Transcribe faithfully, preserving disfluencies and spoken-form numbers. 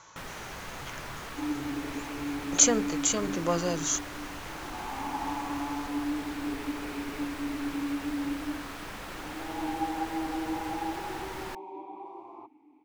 чем ты чем ты базаришь?